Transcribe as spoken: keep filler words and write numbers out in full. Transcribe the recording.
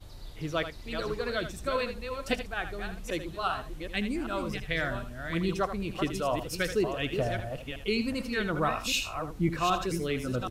He's like, you know, we gotta go. Just go in, take it back, go in, say goodbye. And you know, as a parent, when you're dropping your kids off, especially at daycare, even if you're in a rush, you can't just leave them at the